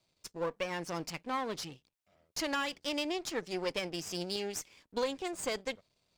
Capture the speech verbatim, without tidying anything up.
Sport bans on technology. Tonight, in an interview with N B C News, Blinken said the